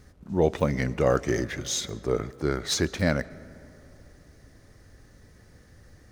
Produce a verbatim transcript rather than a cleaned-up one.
role-playing game Dark Ages, of the, the satanic